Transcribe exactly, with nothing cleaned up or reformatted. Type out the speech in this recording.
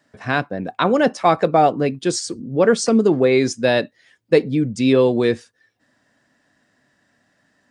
happened. I want to talk about like just what are some of the ways that that you deal with